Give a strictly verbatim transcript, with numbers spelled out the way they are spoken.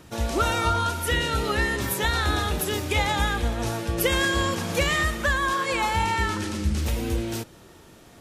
We're all doing time together, together, yeah.